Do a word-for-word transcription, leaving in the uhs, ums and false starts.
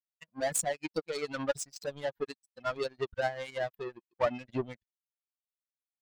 maths आएगी तो क्या ये नंबर सिस्टम या फिर जितना भी अलजेब्रा है या फिर कोऑर्डिनेट ज्योमेट्री